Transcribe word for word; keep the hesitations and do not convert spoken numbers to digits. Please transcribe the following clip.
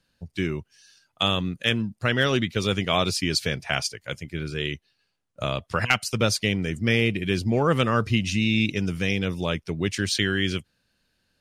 do. Um, and primarily because I think Odyssey is fantastic. I think it is a uh, perhaps the best game they've made. It is more of an R P G in the vein of like the Witcher series of